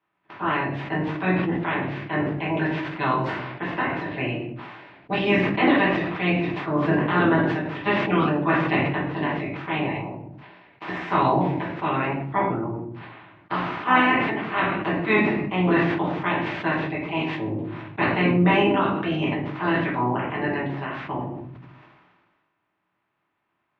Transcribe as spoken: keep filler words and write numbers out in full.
science and spoken French and English skills, respectively. We use innovative creative tools and elements of traditional linguistic and phonetic training to solve the following problems. A hire can have a good English or French certification, but they may not be intelligible in an international